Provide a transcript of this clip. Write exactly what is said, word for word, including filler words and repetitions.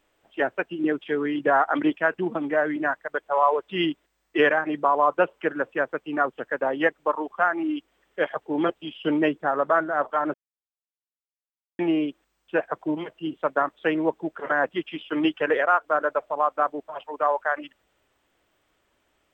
سیاسەتی نێوچەوەی دا ئەمریکا دوو هەنگاوینا کە بە تەواوەتی ئێرانی باڵا دەست کرد لە سیاسەتی ناوچەکەدا، یەک بەڕووخانی حکوومەتی سونەی تاالبان لە ئەفغانستانی حکوومەتی سەدام حوسەین وەکو کەمایەتێکی سونی کە لە عێراقدا لە دەسەڵاتدا بوو پاش ڕووداوەکانی